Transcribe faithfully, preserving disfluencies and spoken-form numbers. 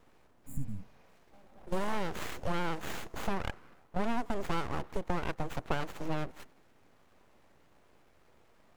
Yes, yes. So one of the things that like people have been surprised to hear